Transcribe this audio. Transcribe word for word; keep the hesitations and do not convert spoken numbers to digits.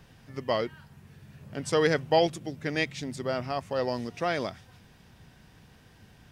the boat, and so we have multiple connections about halfway along the trailer.